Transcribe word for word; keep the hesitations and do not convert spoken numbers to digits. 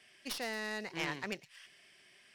and mm. I mean,